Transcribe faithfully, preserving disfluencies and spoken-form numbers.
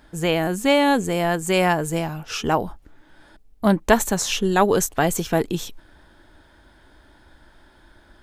sehr, sehr, sehr, sehr, sehr schlau. Und dass das schlau ist, weiß ich, weil ich